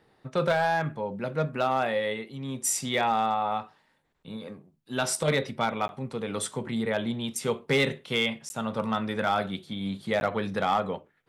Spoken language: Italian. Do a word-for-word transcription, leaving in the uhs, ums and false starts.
tanto tempo, bla bla bla, e inizia. in- La storia ti parla appunto dello scoprire all'inizio perché stanno tornando i draghi, chi, chi era quel drago.